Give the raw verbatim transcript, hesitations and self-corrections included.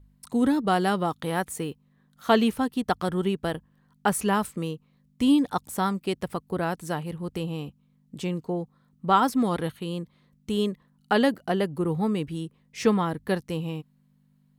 कूरा बाला वाक़यात से ख़लीफ़ा की तक़र्रुरी पर असलाफ़ में तीन अक़साम के तफ़क्कुरात ज़ाहिर होते हैं जिनको बाज़ मौर्रिख़ीन तीन अलग अलग ग्रोहों में भी शुमार करते हैं।